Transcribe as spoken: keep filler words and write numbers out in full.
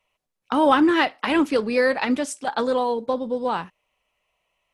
Oh, I'm not, I don't feel weird. I'm just a little blah, blah, blah, blah.